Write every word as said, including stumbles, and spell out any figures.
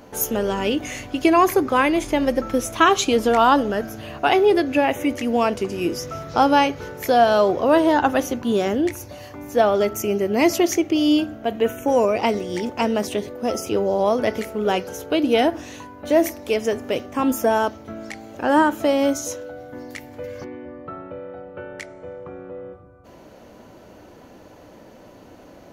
malai. You can also garnish them with the pistachios or almonds or any of the dry fruits you want to use. Alright, so over here our recipe ends. So let's see in the next recipe. But before I leave, I must request you all that if you like this video, just give it a big thumbs up. Allah Hafiz.